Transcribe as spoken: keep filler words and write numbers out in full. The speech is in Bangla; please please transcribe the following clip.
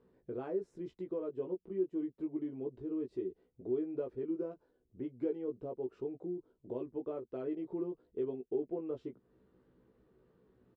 রায়ের সৃষ্টি করা জনপ্রিয় চরিত্রগুলির মধ্যে রয়েছে গোয়েন্দা ফেলুদা, বিজ্ঞানী অধ্যাপক শঙ্কু, গল্পকার তারিণী খুড়ো এবং ঔপন্যাসিক